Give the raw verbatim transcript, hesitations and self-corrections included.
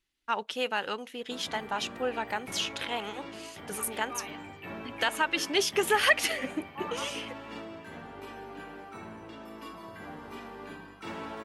Ah, okay, weil irgendwie riecht dein Waschpulver ganz streng. Das ist ein ganz... Das habe ich nicht gesagt.